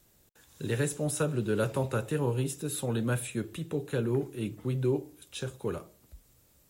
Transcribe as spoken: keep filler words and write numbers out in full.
Les responsables de l'attentat terroriste sont les mafieux Pippo Calò et Guido Cercola.